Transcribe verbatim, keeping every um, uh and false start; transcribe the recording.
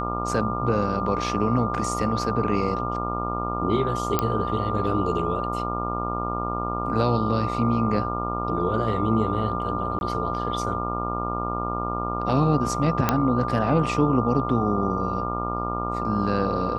ساب برشلونة وكريستيانو ساب الريال. ليه بس كده؟ ده في لعيبة جامدة دلوقتي. لا والله، في مين جه؟ الولا يمين يامال ده اللي عنده سبعتاشر سنة. اه، ده سمعت عنه، ده كان عامل شغل برضو في ال